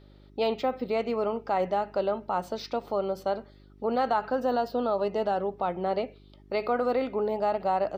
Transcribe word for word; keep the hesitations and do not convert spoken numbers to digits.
यांच्या फिर्यादीवरून कायदा कलम पासष्ट फ नुसार गुन्हा दाखल झाला असून अवैध दारू पाडणारे रेकॉर्डवरील गुन्हेगार गार